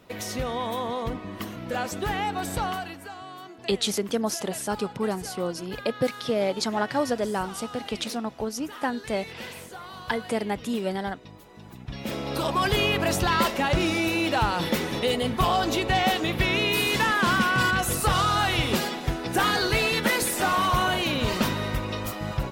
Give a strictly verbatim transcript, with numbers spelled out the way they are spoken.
e ci sentiamo stressati oppure ansiosi, è perché, diciamo, la causa dell'ansia è perché ci sono così tante alternative nella... Como libres la caída en el bonji de mi vida, soy tan libre, soy